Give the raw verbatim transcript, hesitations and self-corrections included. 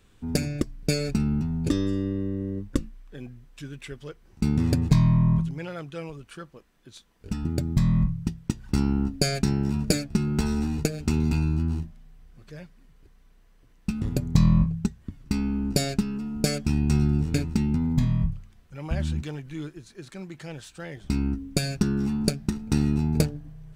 and do the triplet. But the minute I'm done with the triplet, it's okay. And I'm actually going to do it. It's, it's going to be kind of strange.